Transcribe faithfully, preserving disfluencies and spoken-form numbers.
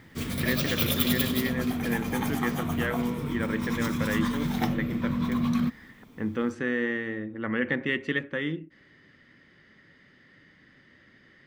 Crece catorce millones viven en, en el centro, que es Santiago y la región de Valparaíso, que es la quinta región. Entonces, la mayor cantidad de Chile está ahí.